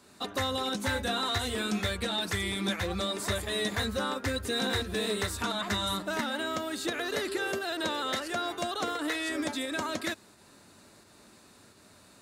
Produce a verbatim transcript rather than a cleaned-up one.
طلعت دايم مقاديم علم صحيح ثابت في إصحاحه. أنا وشعري كلنا يا إبراهيم جيناك